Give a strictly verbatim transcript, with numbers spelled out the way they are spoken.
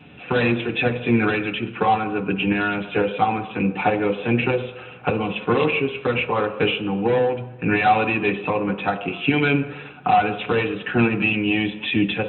Phrase for texting the razor-toothed piranhas of the genera Cerassamus and Pygocentris are the most ferocious freshwater fish in the world. In reality, they seldom attack a human. Uh, this phrase is currently being used to test